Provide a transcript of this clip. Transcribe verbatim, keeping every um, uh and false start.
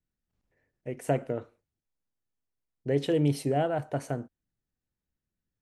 Exacto. De hecho, de mi ciudad hasta Santiago.